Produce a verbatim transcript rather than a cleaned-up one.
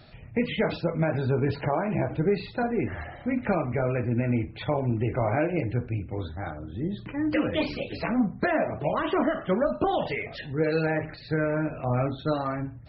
It's just that matters of this kind have to be studied. We can't go letting any Tom, Dick or Harry into people's houses, can we? This is unbearable. I shall have to report it. Relax, sir. I'll sign.